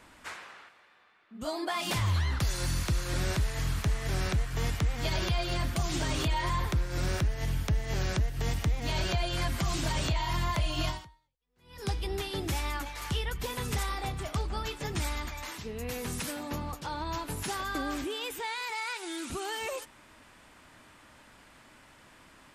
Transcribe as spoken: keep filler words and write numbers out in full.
Bomba ya. Ya ya ya bomba ya. Ya ya ya bomba ya. Look at me now. 이렇게는 나한테 오고 있잖아. 그럴 수 없어. 우리 사랑은 불.